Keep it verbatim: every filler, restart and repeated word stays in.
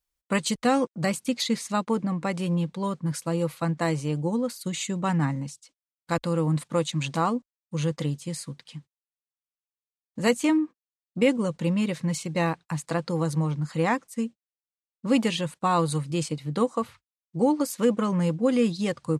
Прочитал достигший в свободном падении плотных слоев фантазии голос сущую банальность, которую он, впрочем, ждал уже третьи сутки. Затем, бегло примерив на себя остроту возможных реакций, выдержав паузу в десять вдохов, голос выбрал наиболее едкую